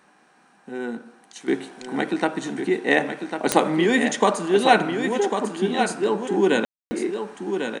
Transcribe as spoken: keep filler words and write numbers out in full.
Uh, deixa eu ver aqui. Como é que ele está pedindo aqui? É, olha só, mil e vinte e quatro dias de largura por quinhentos de altura. De altura, né?